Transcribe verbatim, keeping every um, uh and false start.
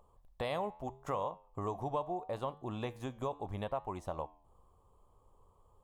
তেওঁৰ পুত্ৰ ৰঘু বাবু এজন উল্লেখযোগ্য অভিনেতা পৰিচালক।